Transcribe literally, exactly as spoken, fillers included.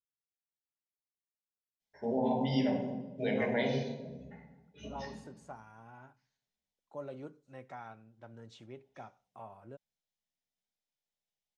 โอ้ฮอบบี้แบบเหมือนกัเรานไหมเราศึกษากลยุทธ์ในการดำเนินชีวิตกับเอ่อเรื่อง